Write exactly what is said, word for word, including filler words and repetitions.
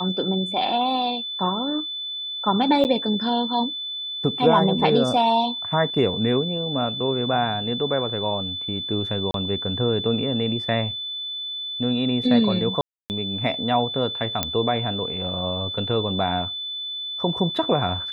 tụi mình sẽ có có máy bay về Cần Thơ không? Thực Hay là ra nhá, mình phải bây đi giờ xe? hai kiểu, nếu như mà tôi với bà, nếu tôi bay vào Sài Gòn thì từ Sài Gòn về Cần Thơ thì tôi nghĩ là nên đi xe. Tôi nghĩ đi xe, còn nếu Ừ, không thì mình hẹn nhau, tức là thay thẳng tôi bay Hà Nội, ờ, Cần Thơ, còn bà không không chắc là